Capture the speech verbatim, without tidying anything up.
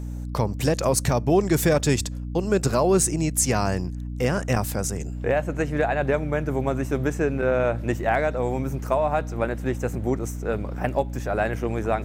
Komplett aus Carbon gefertigt und mit Raues Initialen R R versehen. Ja, ist tatsächlich wieder einer der Momente, wo man sich so ein bisschen, äh, nicht ärgert, aber wo man ein bisschen Trauer hat, weil natürlich das ein Boot ist, ähm, rein optisch alleine schon, muss ich sagen,